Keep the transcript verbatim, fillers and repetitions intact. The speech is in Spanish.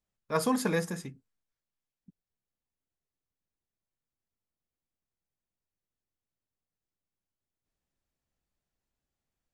Azul celeste, sí.